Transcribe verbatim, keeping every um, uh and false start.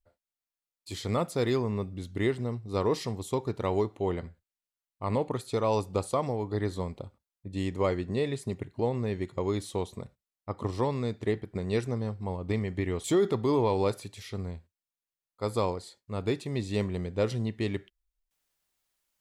Тишина царила над безбрежным, заросшим высокой травой полем. Оно простиралось до самого горизонта, где едва виднелись непреклонные вековые сосны, окруженные трепетно-нежными молодыми березами. Все это было во власти тишины. Казалось, над этими землями даже не пели птицы.